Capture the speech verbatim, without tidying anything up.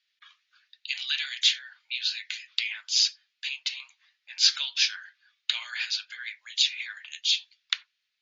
In literature, music, dance, painting, and sculpture, Dar has a very rich heritage.